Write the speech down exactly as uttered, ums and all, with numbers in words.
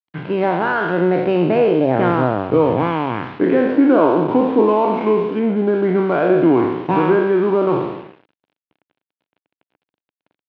Ja, mit den Bildern. Ja. Ja. Ganz genau. Und kurz vor Ladenschluss bringen sie nämlich nochmal alle durch. Da werden wir sogar noch